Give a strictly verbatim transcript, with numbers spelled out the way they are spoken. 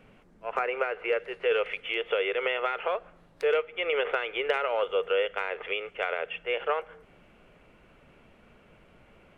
آخرین وضعیت ترافیکی سایر محورها: ترافیک نیمه سنگین در آزادراه قزوین کرج تهران